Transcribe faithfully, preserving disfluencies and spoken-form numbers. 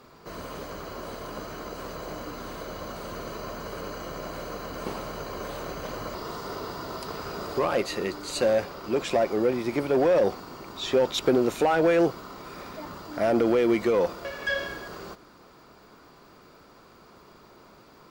Right, it uh, looks like we're ready to give it a whirl. Short spin of the flywheel, and away we go.